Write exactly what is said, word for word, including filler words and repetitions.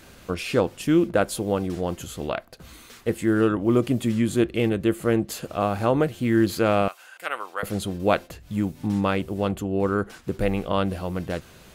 or shell two, that's the one you want to select. If you're looking to use it in a different uh, helmet, here's uh, kind of a reference of what you might want to order depending on the helmet that